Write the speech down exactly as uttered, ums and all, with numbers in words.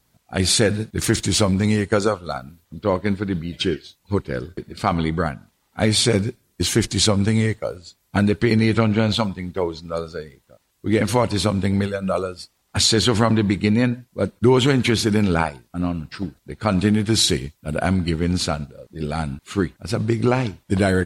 I said the fifty-something acres of land, I'm talking for the Beaches Hotel, the family brand. I said it's fifty-something acres, and they're paying eight hundred and something thousand dollars an acre. We're getting forty-something million dollars. I said so from the beginning, but those who are interested in lies and untruth, they continue to say that I'm giving Sanders the land free. That's a big lie. The director